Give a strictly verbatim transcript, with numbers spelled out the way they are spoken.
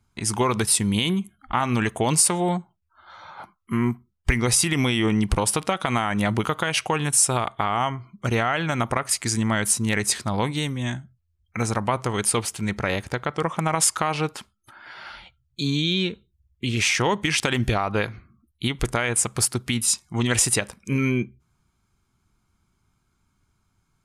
из города Тюмень, Анну Леконцеву. Пригласили мы ее не просто так, она не абы какая школьница, а реально на практике занимается нейротехнологиями, разрабатывает собственные проекты, о которых она расскажет, и еще пишет олимпиады и пытается поступить в университет.